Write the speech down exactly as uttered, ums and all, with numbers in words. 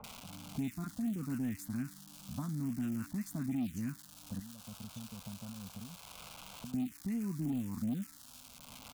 che partendo da destra vanno dalla Costa Grigia, tremilaquattrocentottanta metri, di Teo di Lorne,